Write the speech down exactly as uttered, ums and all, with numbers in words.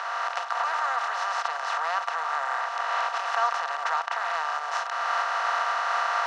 A quiver of resistance ran through her. He felt it and dropped her hands.